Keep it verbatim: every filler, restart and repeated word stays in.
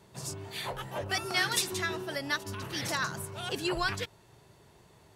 But no one is powerful enough to defeat us. If you want to...